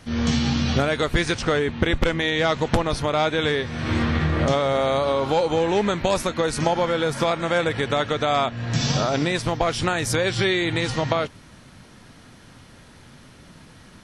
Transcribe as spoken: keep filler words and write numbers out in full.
Na nekoj fizičkoj pripremi jako puno smo radili. Volumen posla koji smo obavili je stvarno veliki, tako da nismo baš najsvežiji, nismo baš